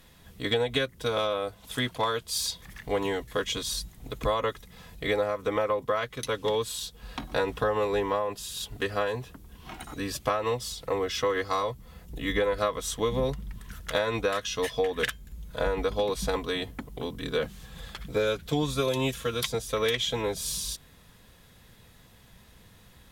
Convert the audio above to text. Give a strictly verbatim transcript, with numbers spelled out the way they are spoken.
You're gonna get uh, three parts when you purchase the product. You're gonna have the metal bracket that goes and permanently mounts behind these panels, and we'll show you how. You're gonna have a swivel and the actual holder, and the whole assembly will be there. The tools that we need for this installation is